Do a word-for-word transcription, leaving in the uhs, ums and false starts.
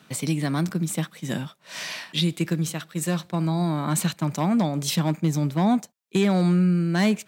C'est l'examen de commissaire-priseur. J'ai été commissaire-priseur pendant un certain temps dans différentes maisons de vente et on m'a